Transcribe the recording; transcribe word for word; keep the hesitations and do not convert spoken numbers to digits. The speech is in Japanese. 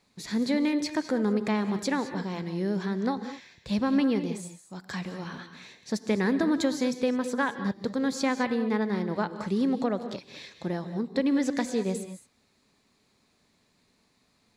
さんじゅうねん近く飲み会はもちろん我が家の夕飯の定番メニューです。わかるわ。そして何度も挑戦していますが納得の仕上がりにならないのがクリームコロッケ。これは本当に難しいです。